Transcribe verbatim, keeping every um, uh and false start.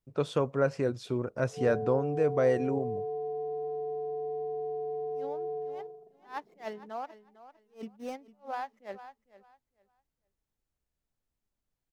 viento sopla hacia el sur, ¿hacia dónde va el humo? Si un tren va hacia el norte, el viento va hacia el sur.